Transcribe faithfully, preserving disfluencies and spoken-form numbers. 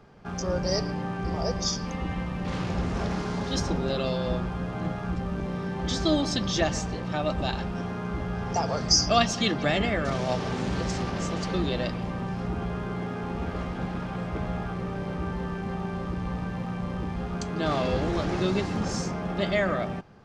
Inverted much? Just a little. Just a little suggestive. How about that? That works. Oh, I see a red arrow off in the distance. Let's go get it. No, let me go get this, the arrow.